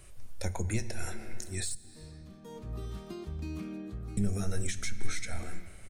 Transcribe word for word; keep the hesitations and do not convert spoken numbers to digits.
Ta kobieta jest innowana niż przypuszczałem.